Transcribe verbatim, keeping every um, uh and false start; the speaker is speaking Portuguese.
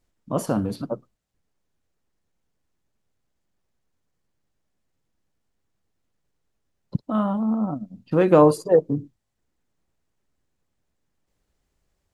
Nossa, é a mesma. Ah, que legal, sério.